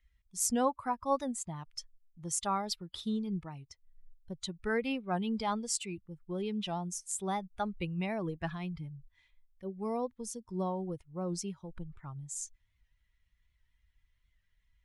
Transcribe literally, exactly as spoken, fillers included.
The snow crackled and snapped. The stars were keen and bright. But to Bertie, running down the street with William John's sled thumping merrily behind him, the world was aglow with rosy hope and promise.